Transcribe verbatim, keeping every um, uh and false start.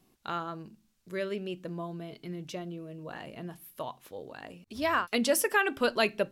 um, really meet the moment in a genuine way and a thoughtful way. Yeah. And just to kind of put like the